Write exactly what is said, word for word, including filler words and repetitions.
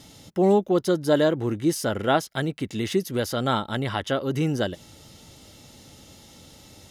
पळोवंक वचत जाल्यार भुरगीं सर्रास आनी कितलींशींच व्यसनां आनी हाच्या अधीन जाल्यांत.